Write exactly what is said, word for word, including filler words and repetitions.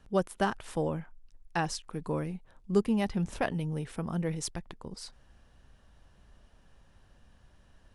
"What's that for?" asked Grigori, looking at him threateningly from under his spectacles.